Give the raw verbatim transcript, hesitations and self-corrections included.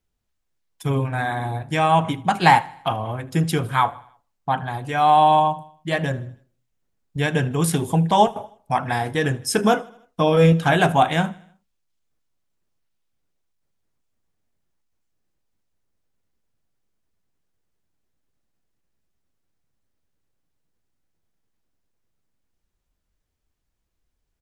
Thường là do bị bắt nạt ở trên trường học, hoặc là do gia đình gia đình đối xử không tốt, hoặc là gia đình xích mích. Tôi thấy là vậy á.